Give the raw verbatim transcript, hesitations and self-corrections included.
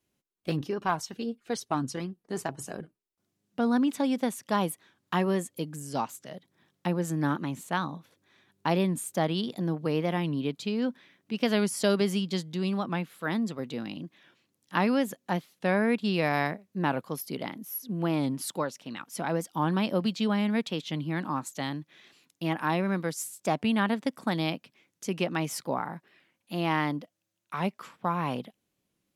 Thank you, Apostrophe, for sponsoring this episode. But let me tell you this, guys, I was exhausted. I was not myself. I didn't study in the way that I needed to because I was so busy just doing what my friends were doing. I was a third-year medical student when SCORES came out. So I was on my O B G Y N rotation here in Austin, and I remember stepping out of the clinic to get my score, and I cried.